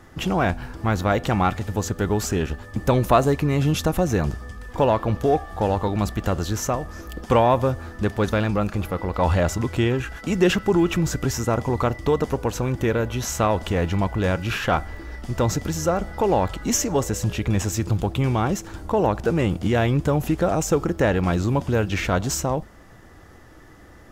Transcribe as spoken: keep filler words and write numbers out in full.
não é, mas vai que a marca que você pegou seja. Então faz aí que nem a gente tá fazendo. Coloca um pouco, coloca algumas pitadas de sal, prova, depois vai lembrando que a gente vai colocar o resto do queijo. E deixa por último, se precisar, colocar toda a proporção inteira de sal, que é de uma colher de chá. Então se precisar, coloque. E se você sentir que necessita um pouquinho mais, coloque também. E aí então fica a seu critério, mais uma colher de chá de sal.